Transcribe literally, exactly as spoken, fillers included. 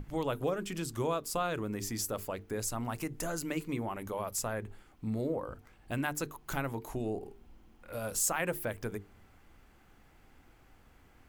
people were like, why don't you just go outside when they see stuff like this? I'm like, it does make me want to go outside more. And that's a kind of a cool uh, side effect of the